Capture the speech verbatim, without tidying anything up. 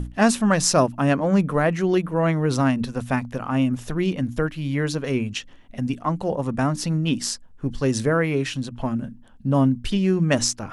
As for myself, I am only gradually growing resigned to the fact that I am three and thirty years of age, and the uncle of a bouncing niece, who plays variations upon Non più mesta.